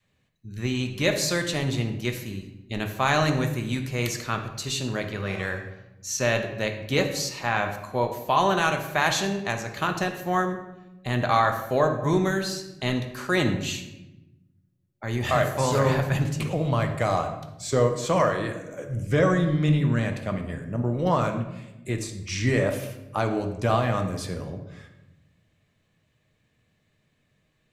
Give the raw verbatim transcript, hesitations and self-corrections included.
The GIF search engine Giphy, in a filing with the U K's competition regulator, said that GIFs have, quote, fallen out of fashion as a content form and are for boomers and cringe. Are you half full or half empty? Oh my God. So, sorry, very mini rant coming here. Number one, it's GIF. I will die on this hill.